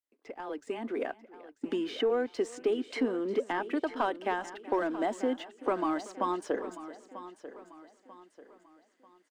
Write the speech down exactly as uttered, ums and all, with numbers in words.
to Alexandria. Be sure to stay tuned after the podcast for a message from our sponsors.